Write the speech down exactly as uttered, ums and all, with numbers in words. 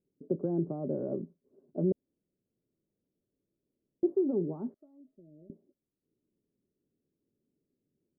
the grandfather of, of this is a washboard.